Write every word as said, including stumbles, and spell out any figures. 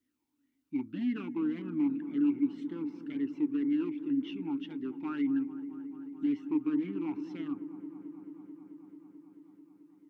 Iubirea de oameni a lui Hristos, care se dăruiește în cina cea de taină, este dăruirea sa.